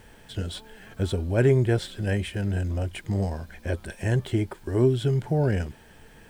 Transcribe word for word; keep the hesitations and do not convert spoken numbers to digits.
as a wedding destination and much more at the antique Rose Emporium.